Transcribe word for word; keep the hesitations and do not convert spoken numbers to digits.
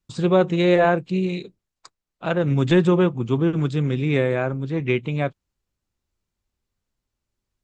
दूसरी बात ये है यार कि अरे मुझे जो भी जो भी मुझे मिली है यार, मुझे डेटिंग ऐप